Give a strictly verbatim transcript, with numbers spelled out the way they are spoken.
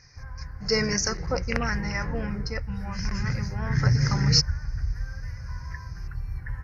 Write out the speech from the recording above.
byemeza ko Imana yabumbye umuntu mu ibumba ikamushyira